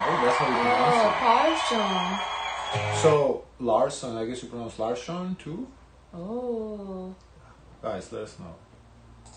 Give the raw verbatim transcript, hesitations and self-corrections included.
Right? That's how we pronounce it. Oh, Carlson. So, Larson, I guess you pronounce Larsson too? Oh. Guys, let us know.